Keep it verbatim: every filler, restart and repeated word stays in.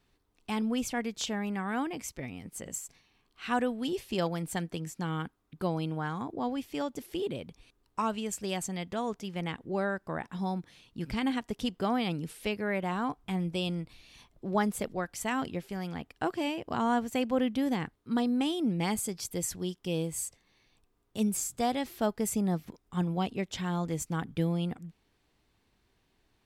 And we started sharing our own experiences. How do we feel when something's not going well? Well, we feel defeated. Obviously, as an adult, even at work or at home, you kind of have to keep going and you figure it out. And then once it works out, you're feeling like, okay, well, I was able to do that. My main message this week is instead of focusing of, on what your child is not doing,